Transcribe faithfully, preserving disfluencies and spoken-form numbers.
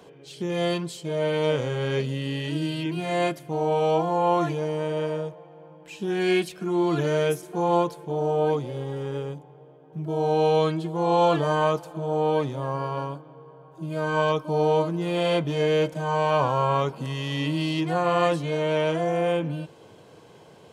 święcie imię Twoje, przyjdź królestwo Twoje, bądź wola Twoja, jako w niebie, tak i na ziemi.